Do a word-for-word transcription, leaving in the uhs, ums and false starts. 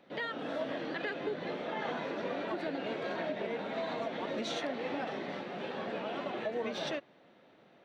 এটা এটা খুব দুঃখজনক দৃশ্য দৃশ্য